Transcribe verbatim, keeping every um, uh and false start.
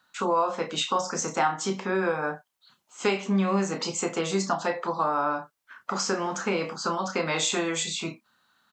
show-off, et puis je pense que c'était un petit peu euh, fake news, et puis que c'était juste en fait pour, euh, pour se montrer, pour se montrer. Mais je, je suis